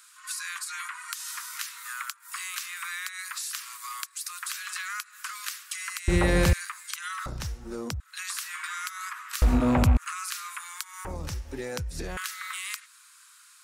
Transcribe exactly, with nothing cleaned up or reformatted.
Сердце меня и весь словам, что твердят руки. Я люблю лишь тебя, но разговор пред всем.